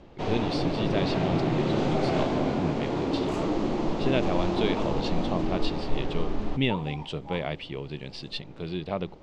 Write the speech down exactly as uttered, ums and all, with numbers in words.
可是你实际在新创产业中就知道没有机会。现在台湾最好的新创，它其实也就面临准备 I P O 这件事情，可是它的